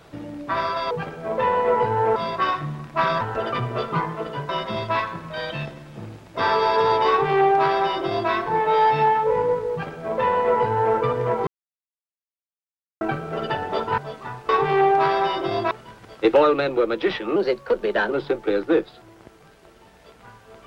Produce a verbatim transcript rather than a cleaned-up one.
If oil men were magicians, it could be done as simply as this.